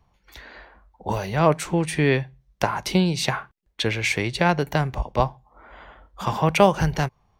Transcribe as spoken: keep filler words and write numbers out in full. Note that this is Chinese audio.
我要出去打听一下，这是谁家的蛋宝宝，好好照看蛋。